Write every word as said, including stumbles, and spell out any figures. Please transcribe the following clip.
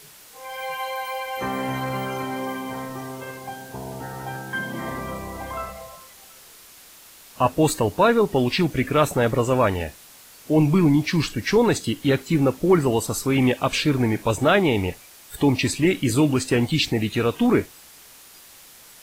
Апостол Павел получил прекрасное образование. Он был не чужд учености и активно пользовался своими обширными познаниями, в том числе из области античной литературы,